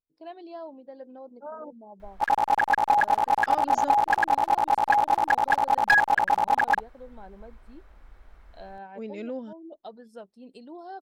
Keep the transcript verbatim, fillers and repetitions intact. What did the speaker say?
الكلام اليومي ده اللي بنقعد اه نتكلمه مع بعض. اه بالظبط. ففكرة إن هُم بيستغلّوا الموضوع ده جدًا، إن هُم بياخدوا المعلومات دي آآ عشان ونقلوها. يحاولوا آه بالضبط، ينقلوها